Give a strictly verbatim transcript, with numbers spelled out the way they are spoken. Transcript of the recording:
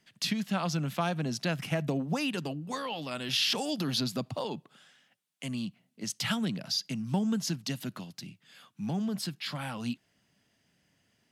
two thousand five and his death had the weight of the world on his shoulders as the Pope. And he is telling us in moments of difficulty, moments of trial, he